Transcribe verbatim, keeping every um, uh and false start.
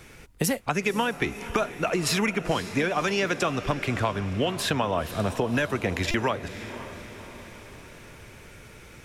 Is it? I think it might be. But it's a really good point. The, I've only ever done the pumpkin carving once in my life, and I thought never again, because you're right.